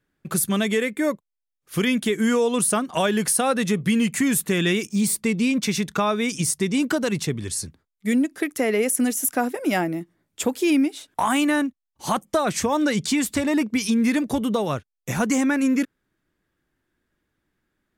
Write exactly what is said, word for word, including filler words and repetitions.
kısmına gerek yok. Frink'e üye olursan aylık sadece bin iki yüz T L'ye istediğin çeşit kahveyi istediğin kadar içebilirsin. Günlük kırk T L'ye sınırsız kahve mi yani? Çok iyiymiş. Aynen. Hatta şu anda iki yüz T L'lik bir indirim kodu da var. E hadi hemen indir.